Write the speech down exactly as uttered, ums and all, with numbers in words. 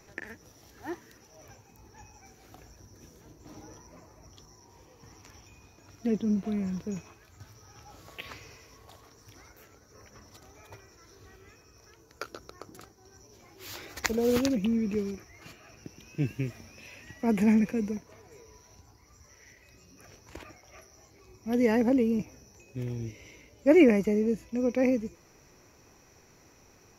Letun po yan sir. Wala na naman yung video. Padala na ka doon. Adi ay phali. Hmm. Gari bhai chali. Nago tahe di.